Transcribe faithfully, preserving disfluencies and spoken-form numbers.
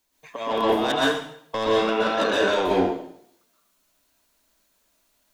from one,